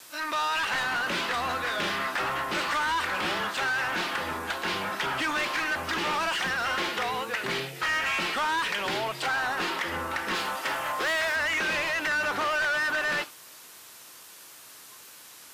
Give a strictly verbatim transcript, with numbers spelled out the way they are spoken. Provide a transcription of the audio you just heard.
But I had a dog to cry all the time. You ain't looking but I had a dog crying all the time. Well, you ain't never caught a rabbit.